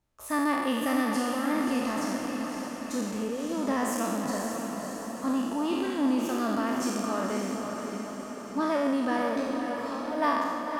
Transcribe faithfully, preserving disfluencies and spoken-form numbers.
सँग एकजना जवान केटा छ जो धेरै उदास रहन्छ अनि कोही पनि उनीसँग बातचित गर्दैन। मलाई उनीबाट दुःख लाग्छ।